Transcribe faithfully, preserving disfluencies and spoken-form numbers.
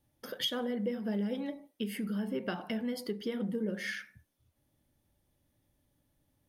Charles-Albert Wallein et fut gravé par Ernest-Pierre Deloche.